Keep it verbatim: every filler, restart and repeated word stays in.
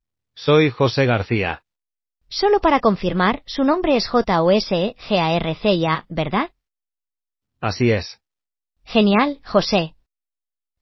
Soy José García. Solo para confirmar, su nombre es J O S E G A R C I A, ¿verdad? Así es. Genial, José.